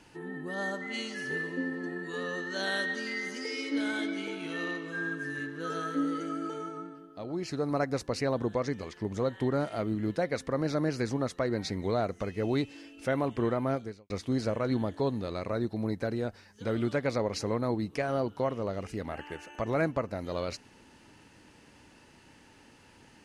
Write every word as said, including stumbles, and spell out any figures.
Avui Ciutat Maragda especial a propòsit dels clubs de lectura a biblioteques, però a més a més des d'un espai ben singular, perquè avui fem el programa des dels estudis de Ràdio Maconda, la ràdio comunitària de biblioteques a Barcelona, ubicada al cor de la García Márquez. Parlarem, per tant, de la